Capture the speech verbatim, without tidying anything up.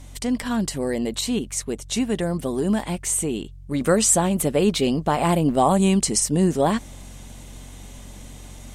and contour in the cheeks with Juvederm Voluma X C. Reverse signs of aging by adding volume to smooth laugh.